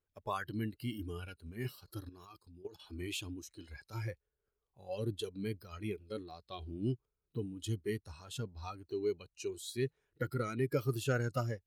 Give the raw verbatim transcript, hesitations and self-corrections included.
Apartment کی عمارت میں خطرناک موڑ ہمیشہ مشکل رہتا ہے، اور جب میں گاڑی اندر لاتا ہوں تو مجھے بے تحاشا بھاگتے ہوئے بچوں سے ٹکرانے کا خدشہ رہتا ہے۔